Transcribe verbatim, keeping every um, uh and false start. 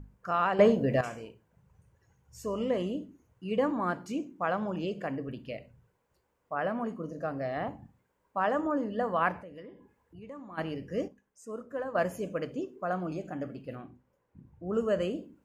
காலை விடாதே. சொல்லை இடம் மாற்றி பழமொழியை கண்டுபிடிக்க. பழமொழி கொடுத்துருக்காங்க. பழமொழியில் உள்ள வார்த்தைகள் இடம் மாறி இருக்கு. சொற்களை வரிசைப்படுத்தி பழமொழியை கண்டுபிடிக்கணும். உழுவதை